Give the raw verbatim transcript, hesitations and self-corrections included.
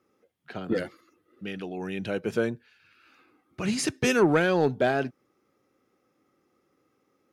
kind of yeah. Mandalorian type of thing. But he's been around bad